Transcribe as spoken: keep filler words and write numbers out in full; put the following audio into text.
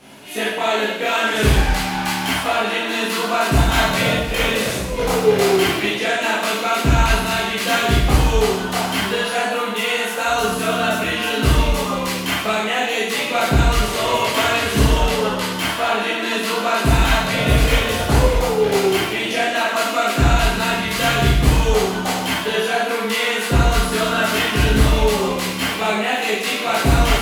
Все палят камеры, спортивный зубар на ветре. Печально подборка знаки далеко. Дышать труднее стало, все напряжено. Парня веди квартал, снова повезло. Спортивный зубар на ветре. Печально подборка знаки далеко. Дышать труднее стало, все напряжено. Парня веди квартал.